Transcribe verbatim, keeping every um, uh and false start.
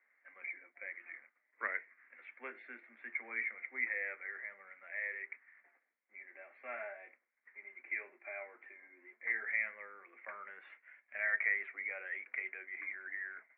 unless you have packaging. Right. In a split system situation, which we have, air handler in the attic, unit outside, you need to kill the power to the air handler or the furnace. In our case, we got an eight K W heater here.